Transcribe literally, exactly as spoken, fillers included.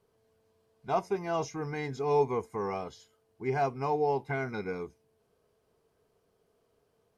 Nothing else remains over for us. We have no alternative.